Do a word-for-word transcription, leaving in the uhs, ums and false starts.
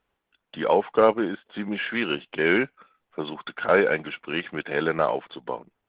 Die Aufgabe ist ziemlich schwierig, gell?, versuchte Kai ein Gespräch mit Helena aufzubauen.